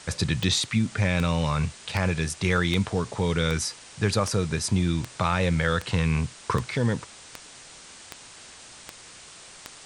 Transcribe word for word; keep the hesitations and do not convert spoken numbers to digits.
to the dispute panel on Canada's dairy import quotas. There's also this new Buy American procurement